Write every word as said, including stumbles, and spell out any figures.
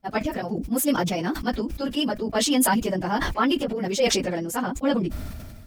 ಪಠ್ಯಕ್ರಮವು Muslim ಅಧ್ಯಯನ ಮತ್ತು ತುರ್ಕಿ ಮತ್ತು ಪರ್ಷಿಯನ್ ಸಾಹಿತ್ಯದಂತಹ ಪಾಂಡಿತ್ಯಪೂರ್ಣ ವಿಷಯ ಕ್ಷೇತ್ರಗಳನ್ನು ಸಹ ಒಳಗೊಂಡಿದೆ.